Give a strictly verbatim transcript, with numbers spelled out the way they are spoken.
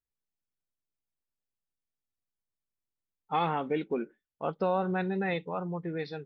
हाँ हाँ बिल्कुल। और तो और मैंने ना एक और मोटिवेशन